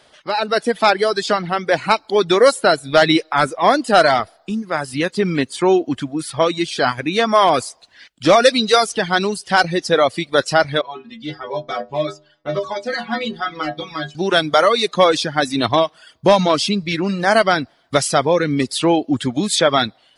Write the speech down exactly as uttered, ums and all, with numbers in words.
و البته فریادشان هم به حق و درست است، ولی از آن طرف این وضعیت مترو و اتوبوس‌های شهری ماست. جالب اینجاست که هنوز طرح ترافیک و طرح آلودگی هوا برپاست و به خاطر همین هم مردم مجبورن برای کاهش هزینه‌ها با ماشین بیرون نروند و سوار مترو و اتوبوس شوند